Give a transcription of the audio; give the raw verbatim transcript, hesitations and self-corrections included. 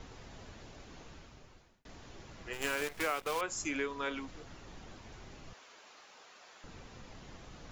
Меня Олимпиада Васильевна любит.